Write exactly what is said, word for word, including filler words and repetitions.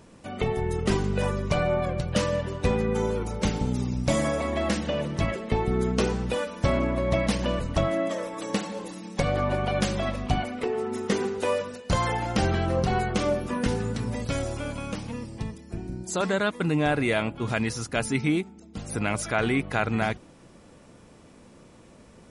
Saudara pendengar yang Tuhan Yesus kasihi, senang sekali karena